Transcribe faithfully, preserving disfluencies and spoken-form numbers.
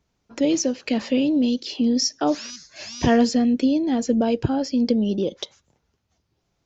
Pathways of caffeine make use of paraxanthine as a bypass intermediate.